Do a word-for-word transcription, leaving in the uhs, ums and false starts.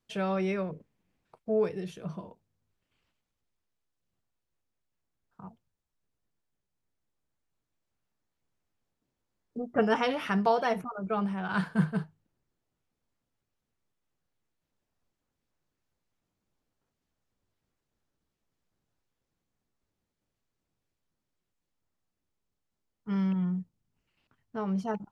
时候，也有枯萎的时候。好，你可能还是含苞待放的状态啦。嗯，那我们下次。